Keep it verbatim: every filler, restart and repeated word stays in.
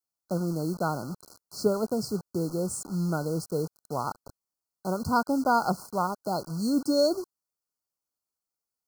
and we know you got them. Share with us your biggest Mother's Day flop. And I'm talking about a flop that you did